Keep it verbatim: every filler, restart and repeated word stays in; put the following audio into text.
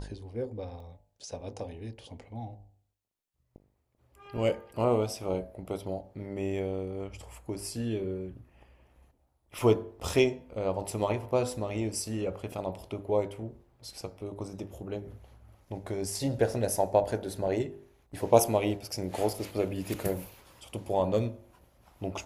très ouvert, bah ça va t'arriver tout simplement, Ouais, ouais, ouais, c'est vrai, complètement. Mais euh, je trouve qu'aussi, euh, il faut être prêt euh, avant de se marier. Il faut pas se marier aussi et après faire n'importe quoi et tout, parce que ça peut causer des problèmes. Donc euh, si une personne ne se sent pas prête de se marier, il faut pas se marier parce que c'est une grosse responsabilité quand même, surtout pour un homme. Donc je